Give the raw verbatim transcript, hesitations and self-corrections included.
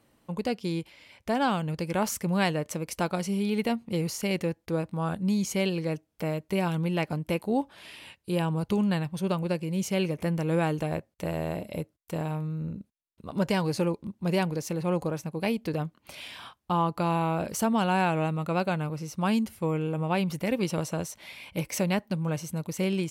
on kuidagi, täna on kuidagi raske mõelda, et see võiks tagasi hiilida ja just seetõttu, et ma nii selgelt tean, millega on tegu ja ma tunnen, et ma suudan kuidagi nii selgelt endale öelda, et, et ähm, ma tean, kuidas, olu, ma tean, kuidas selles olukorras nagu käituda, aga samal ajal olen ma ka väga nagu siis mindful oma vaimse tervise osas, ehk see on jätnud mulle siis nagu sellise